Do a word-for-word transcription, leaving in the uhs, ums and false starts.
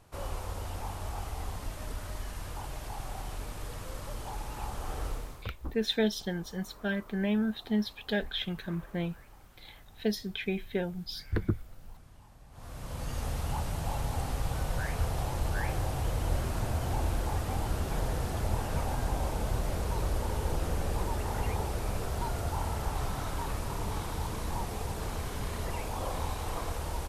This residence inspired the name of his production company, Pheasantry Films.